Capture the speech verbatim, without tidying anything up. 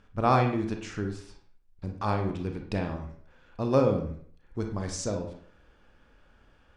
But I knew the truth, and I would live it down, alone with myself.